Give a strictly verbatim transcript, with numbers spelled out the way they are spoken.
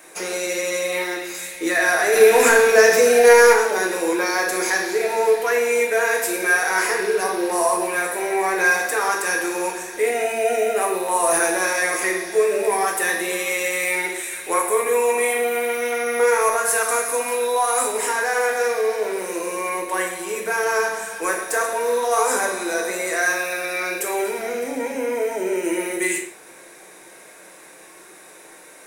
يا أيها الذين آمنوا لا تحرموا طيبات ما أحل الله لكم ولا تعتدوا إن الله لا يحب المعتدين وكلوا مما رزقكم الله حلالا طيبا واتقوا الله الذي أنتم به